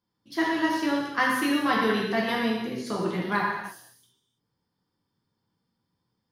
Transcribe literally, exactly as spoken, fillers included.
Dicha relación han sido mayoritariamente sobre ratas.